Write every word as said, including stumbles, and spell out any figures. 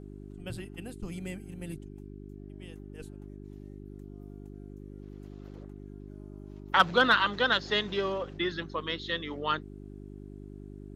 Message in this to email email it to me. Email this one. I'm gonna I'm gonna send you this information you want